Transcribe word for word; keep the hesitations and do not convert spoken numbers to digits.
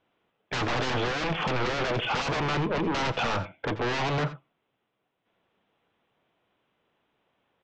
Er war der Sohn von Lorenz Habermann und Martha, geb.